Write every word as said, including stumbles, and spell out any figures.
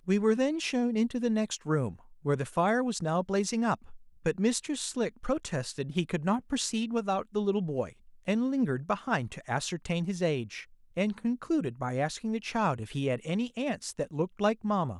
We were then shown into the next room, where the fire was now blazing up, but Mister Slick protested he could not proceed without the little boy, and lingered behind to ascertain his age, and concluded by asking the child if he had any aunts that looked like Mamma.